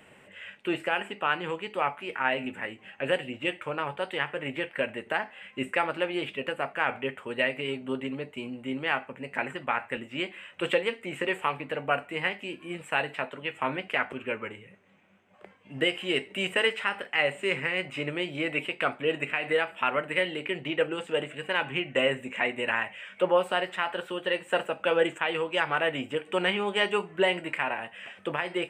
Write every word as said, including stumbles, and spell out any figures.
तो इस कारण से पानी होगी तो आपकी आएगी भाई। अगर रिजेक्ट होना होता तो यहाँ पर रिजेक्ट कर देता। इसका मतलब ये स्टेटस आपका अपडेट हो जाएगा एक दो दिन में, तीन दिन में। आप अपने काले से बात कर लीजिए। तो चलिए तीसरे फॉर्म की तरफ बढ़ते हैं कि इन सारे छात्रों के फॉर्म में क्या कुछ गड़बड़ी है। देखिए तीसरे छात्र ऐसे हैं जिनमें ये देखिए कंप्लीट दिखाई दे रहा है, फॉरवर्ड दिखाई, लेकिन डी डब्ल्यू एस वेरिफिकेशन अभी डैश दिखाई दे रहा है। तो बहुत सारे छात्र सोच रहे हैं कि सर सबका वेरीफाई हो गया, हमारा रिजेक्ट तो नहीं हो गया जो ब्लैंक दिखा रहा है। तो भाई देख